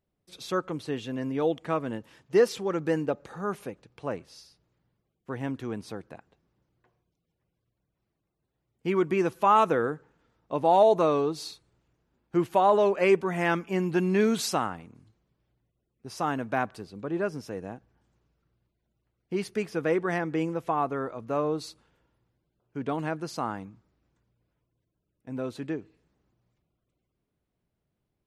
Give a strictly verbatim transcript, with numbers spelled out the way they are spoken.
circumcision in the Old Covenant, this would have been the perfect place for him to insert that. He would be the father of all those who follow Abraham in the new sign, the sign of baptism. But he doesn't say that. He speaks of Abraham being the father of those who don't have the sign and those who do.